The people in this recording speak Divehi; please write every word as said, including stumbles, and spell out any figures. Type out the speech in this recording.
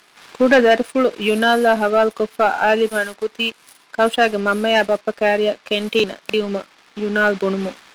ކުޑަ ދަރިފުޅު ޔުނާލްއާ ހަވާލުކޮށްފައި އާލިމާ ނުކުތީ ކައުޝާގެ މަންމަޔާ ބައްޕަ ކައިރިއަށް ކެންޓީނަށް ދިޔުމަށް ޔުނާލް ބުނުމުން